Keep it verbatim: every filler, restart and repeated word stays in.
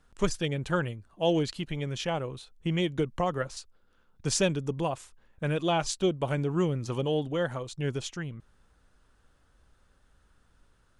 Twisting and turning, always keeping in the shadows, he made good progress, descended the bluff, and at last stood behind the ruins of an old warehouse near the stream.